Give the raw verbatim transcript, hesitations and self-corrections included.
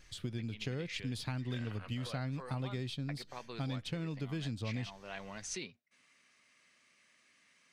within the church, mishandling of abuse allegations, and internal divisions on it. That I want to see.